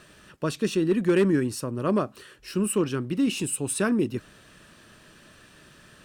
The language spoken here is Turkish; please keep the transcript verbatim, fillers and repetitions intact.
Başka şeyleri göremiyor insanlar ama şunu soracağım. Bir de işin sosyal medya